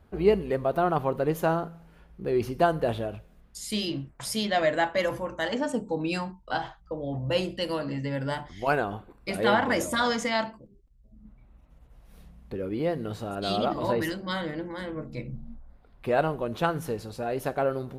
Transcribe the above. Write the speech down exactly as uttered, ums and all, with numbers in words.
Bien, le empataron a Fortaleza de visitante ayer. Sí, sí, la verdad, pero Fortaleza se comió ah, como veinte goles, de verdad. Bueno, está Estaba bien, pero, rezado ese arco. pero bien, o sea, la Sí, verdad, o no, sea, y menos mal, menos mal, porque quedaron con chances, o sea, ahí sacaron un